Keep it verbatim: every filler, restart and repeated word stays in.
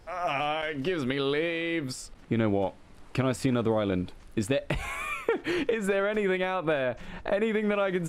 Ah, it gives me leaves. You know what? Can I see another island? Is there... Is there anything out there? Anything that I can